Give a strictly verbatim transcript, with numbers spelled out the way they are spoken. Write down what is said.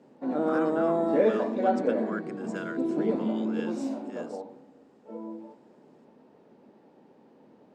I don't know. Well, what's been working is that our three ball is is